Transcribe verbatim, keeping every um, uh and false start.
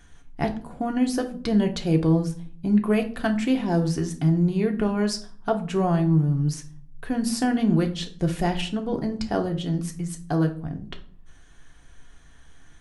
at corners of dinner tables in great country houses and near doors of drawing rooms, concerning which the fashionable intelligence is eloquent.